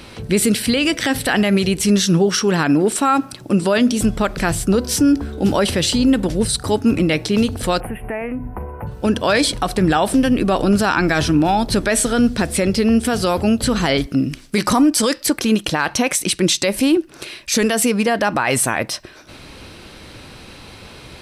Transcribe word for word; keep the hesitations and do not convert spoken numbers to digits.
Wir sind Pflegekräfte an der Medizinischen Hochschule Hannover und wollen diesen Podcast nutzen, um euch verschiedene Berufsgruppen in der Klinik vorzustellen und euch auf dem Laufenden über unser Engagement zur besseren Patientinnenversorgung zu halten. Willkommen zurück zur Klinik Klartext. Ich bin Steffi. Schön, dass ihr wieder dabei seid.